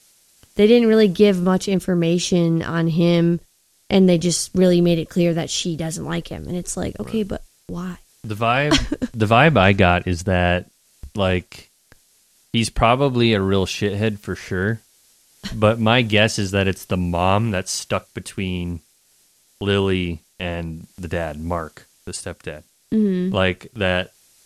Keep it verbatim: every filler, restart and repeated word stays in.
they didn't really give much information on him, and they just really made it clear that she doesn't like him. And it's like, okay, but why? The vibe, the vibe I got is that, like, he's probably a real shithead for sure, but my guess is that it's the mom that's stuck between Lily and the dad, Mark, the stepdad. Mm-hmm. Like, that